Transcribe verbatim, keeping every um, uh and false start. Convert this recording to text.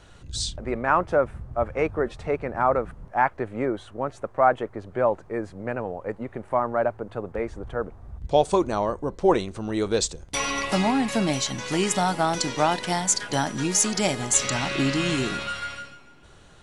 The amount of, of acreage taken out of active use once the project is built is minimal. It, you can farm right up until the base of the turbine. Paul Fotenauer reporting from Rio Vista. For more information, please log on to broadcast dot u c davis dot e d u.